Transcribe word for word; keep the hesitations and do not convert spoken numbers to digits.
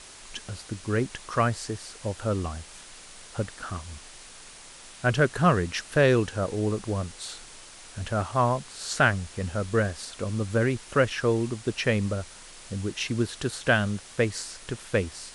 as the great crisis of her life had come, and her courage failed her all at once, and her heart sank in her breast on the very threshold of the chamber in which she was to stand face to face